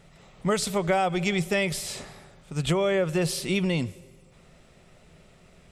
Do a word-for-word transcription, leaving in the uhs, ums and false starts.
Merciful God, we give you thanks for the joy of this evening.